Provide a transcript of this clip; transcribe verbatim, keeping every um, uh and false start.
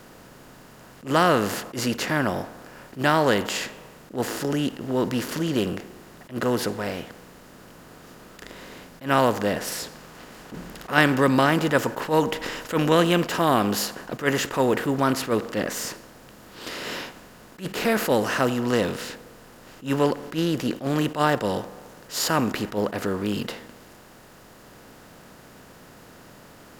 Love is eternal. Knowledge will flee, will be fleeting and goes away. In all of this, I am reminded of a quote from William Toms, a British poet who once wrote this: "Be careful how you live. You will be the only Bible some people ever read."